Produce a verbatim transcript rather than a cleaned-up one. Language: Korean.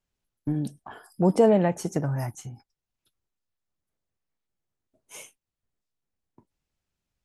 음, 모짜렐라 치즈 넣어야지.